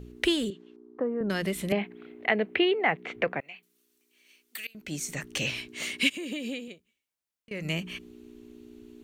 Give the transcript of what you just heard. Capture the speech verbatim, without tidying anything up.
P というのはですね、あのピーナッツとかね、グリーンピースだっけっていうね、